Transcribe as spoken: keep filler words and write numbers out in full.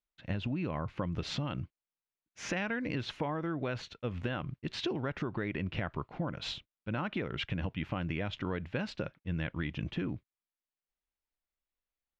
as we are from the sun. Saturn is farther west of them. It's still retrograde in Capricornus. Binoculars can help you find the asteroid Vesta in that region too.